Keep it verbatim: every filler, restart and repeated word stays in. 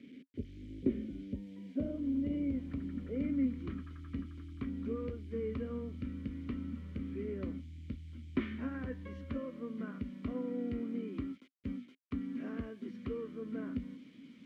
some need images, cause they don't feel. I discover my own need. I discover my